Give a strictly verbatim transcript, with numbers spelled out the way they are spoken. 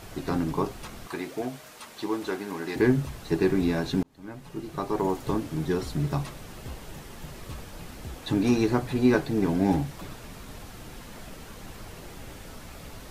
있다는 것, 그리고 기본적인 원리를 제대로 이해하지 못하면 풀기 까다로웠던 문제였습니다. 전기기사 필기 같은 경우